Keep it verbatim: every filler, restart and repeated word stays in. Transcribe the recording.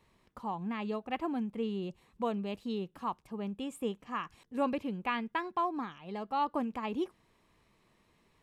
ของนายกรัฐมนตรีบนเวที ซี โอ พี ยี่สิบหก ค่ะรวมไปถึงการตั้งเป้าหมายแล้วก็กลไกที่